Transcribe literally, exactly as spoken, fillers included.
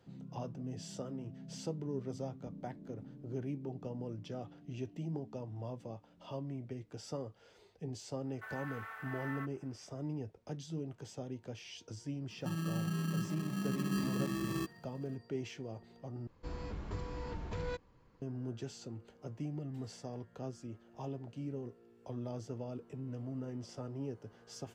आदमे सानी सब्र रज़ा का पैकर, गरीबों का मौलजा, यतीमों का मावा, हामी बेकसां, इंसान कामिल, मौलम इंसानियत, अज्ज़ो इनकसारी का अजीम शाहकार, अजीम तरीन मुरब्बी, कामिल पेशवा और मुजस्सम, अदीमुल मसाल काजी, आलमगीर और लाजवाल इन नमूना इंसानियत,